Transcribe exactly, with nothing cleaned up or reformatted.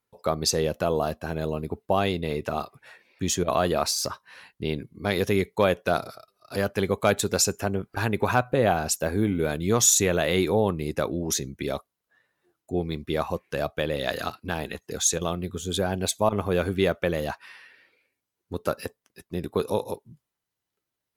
blokkaamiseen ja tällä, että hänellä on niin kuin paineita pysyä ajassa, niin mä jotenkin koen, että ajatteliko Kaitsu tässä, että hän vähän niin kuin häpeää sitä hyllyään, jos siellä ei ole niitä uusimpia, kuumimpia hotteja pelejä ja näin, että jos siellä on niin kuin se ns. Vanhoja hyviä pelejä, mutta et, et niin kuin, o, o,